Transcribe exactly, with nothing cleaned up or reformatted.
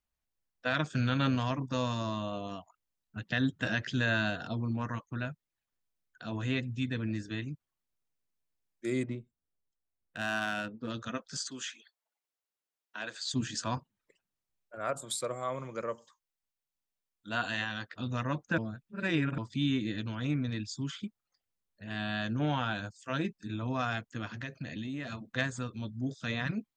تعرف إن أنا النهاردة أكلت أكلة أول مرة أكلها، أو هي جديدة بالنسبة لي. ايه دي؟ آه جربت السوشي. عارف السوشي صح؟ انا عارفه الصراحه، عمري ما جربته. لا يعني جربت غير في نوعين من السوشي. آه نوع فرايد اللي هو بتبقى حاجات مقلية أو جاهزة مطبوخة يعني.